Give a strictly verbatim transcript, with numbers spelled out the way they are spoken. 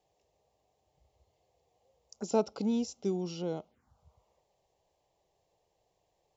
заткнись ты уже